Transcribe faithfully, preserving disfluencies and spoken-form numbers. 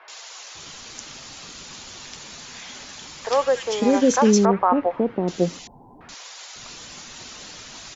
Трогательный рассказ про папу.